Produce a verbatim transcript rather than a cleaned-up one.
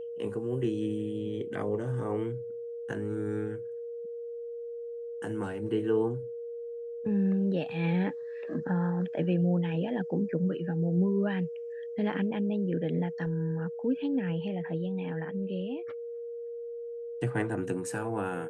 Em có muốn đi đâu đó không? Anh anh mời em đi luôn. Ừm, dạ, ờ, tại vì mùa này á, là cũng chuẩn bị vào mùa mưa anh, nên là anh anh đang dự định là tầm ờ, cuối tháng này hay là thời gian nào là anh ghé? Chắc khoảng tầm tuần sau à.